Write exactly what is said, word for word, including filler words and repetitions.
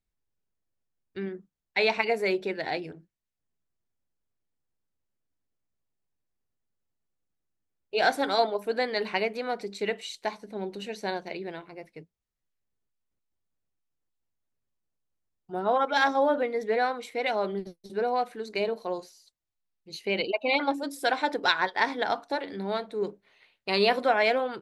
امم. اي حاجة زي كده، ايوه. هي اصلا اه المفروض ان الحاجات دي ما تتشربش تحت تمنتاشر سنة تقريبا او حاجات كده. ما هو بقى هو بالنسبة له هو مش فارق، هو بالنسبة له هو فلوس جايله وخلاص. مش فارق، لكن هي المفروض الصراحة تبقى على الأهل أكتر، إن هو انتوا يعني ياخدوا عيالهم